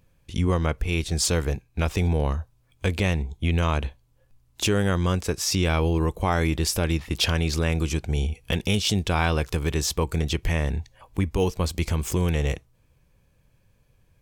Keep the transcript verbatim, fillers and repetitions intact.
You are my page and servant, nothing more. Again, you nod. During our months at sea, I will require you to study the Chinese language with me. An ancient dialect of it is spoken in Japan. We both must become fluent in it.